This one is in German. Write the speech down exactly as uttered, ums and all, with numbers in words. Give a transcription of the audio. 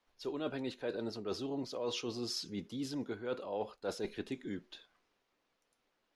Zur Unabhängigkeit eines Untersuchungsausschusses wie diesem gehört auch, dass er Kritik übt.